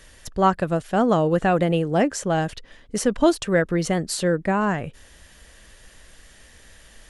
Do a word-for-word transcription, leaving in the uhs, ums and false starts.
This block of Othello without any legs left is supposed to represent Sir Guy.